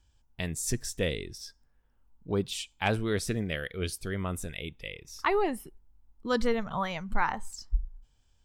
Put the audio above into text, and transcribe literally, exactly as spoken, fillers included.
and six days, which, as we were sitting there, it was three months and eight days. I was legitimately impressed.